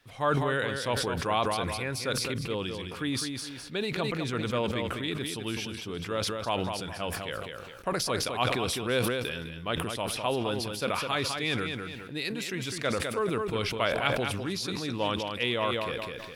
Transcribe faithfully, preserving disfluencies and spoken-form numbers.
Hardware and software drops and handset capabilities increase, many companies are developing creative solutions to address problems in healthcare. Products like the Oculus Rift and Microsoft's HoloLens have set a high standard, and the industry just got a further push by Apple's recently launched A R Kit.